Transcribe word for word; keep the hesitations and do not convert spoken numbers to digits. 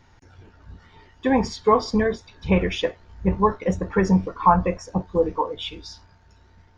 During Stroessner's dictatorship, it worked as the prison for convicts of political issues.